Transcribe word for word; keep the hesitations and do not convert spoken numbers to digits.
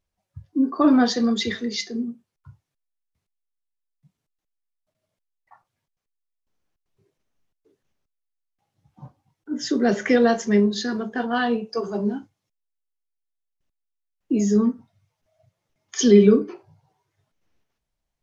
עם כל מה שממשיך להשתנות. אז שוב להזכיר לעצמנו שהמטרה היא תובנה, איזון, צלילות,